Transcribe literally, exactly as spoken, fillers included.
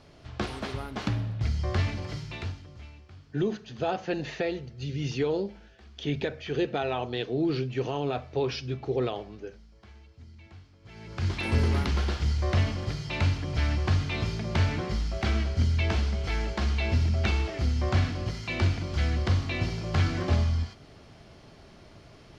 Luftwaffenfelddivision qui est capturée par l'armée rouge durant la poche de Courlande.